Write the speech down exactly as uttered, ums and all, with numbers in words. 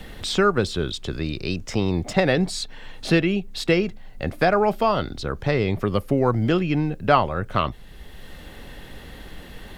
Services to the eighteen tenants. City, state, and federal funds are paying for the four million dollars comp.